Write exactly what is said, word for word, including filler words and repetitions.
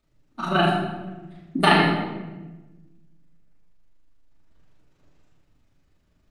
A ver, dale.